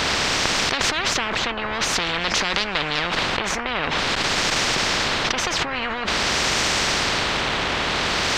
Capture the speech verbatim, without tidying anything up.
The first option you will see in the charting menu is New. This is where you will